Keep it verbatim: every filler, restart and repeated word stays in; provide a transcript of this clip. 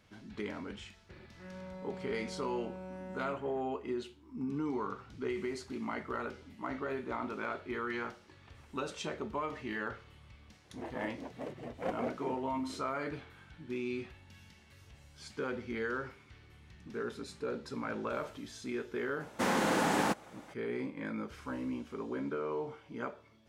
damage. Okay, so that hole is newer. They basically migrated, migrated down to that area. Let's check above here. Okay, and I'm going to go alongside the stud here. There's a stud to my left. You see it there. Okay, and the framing for the window. Yep,